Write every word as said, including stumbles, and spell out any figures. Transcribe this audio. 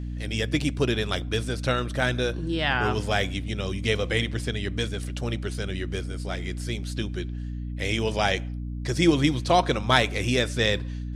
And he, I think he put it in like business terms, kind of. Yeah. Where it was like, if, you know, you gave up eighty percent of your business for twenty percent of your business. Like, it seems stupid. And he was like, because he was, he was talking to Mike, and he had said,